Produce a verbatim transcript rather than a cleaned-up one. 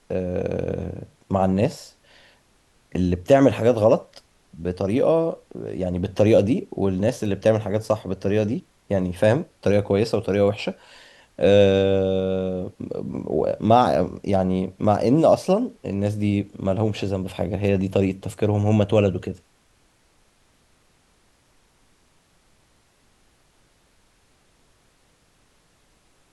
آه، مع الناس اللي بتعمل حاجات غلط بطريقة، يعني بالطريقة دي، والناس اللي بتعمل حاجات صح بالطريقة دي، يعني فاهم، طريقة كويسة وطريقة وحشة. آه، مع يعني مع ان اصلا الناس دي ما لهمش ذنب في حاجة، هي دي طريقة تفكيرهم، هم اتولدوا كده.